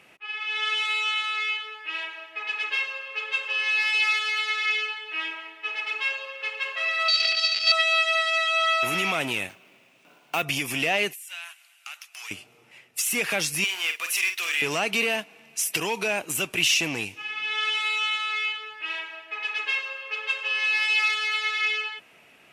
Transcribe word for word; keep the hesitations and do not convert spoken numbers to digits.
Внимание! Объявляется отбой. Все хождения по территории лагеря строго запрещены.